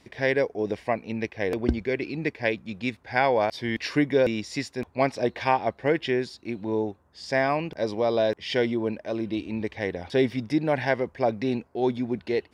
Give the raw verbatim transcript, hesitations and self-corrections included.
indicator or the front indicator. When you go to indicate, you give power to trigger the system. Once a car approaches, it will sound as well as show you an L E D indicator. So if you did not have it plugged in, all you would get